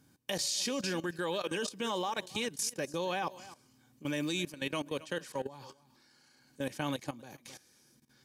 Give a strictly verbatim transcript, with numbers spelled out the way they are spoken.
as children, we grow up. There's been a lot of kids that go out when they leave and they don't go to church for a while. Then they finally come back.